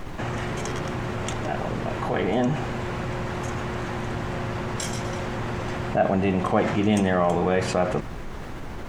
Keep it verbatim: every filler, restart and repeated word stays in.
That one's not quite in. That one didn't quite get in there all the way, so I have to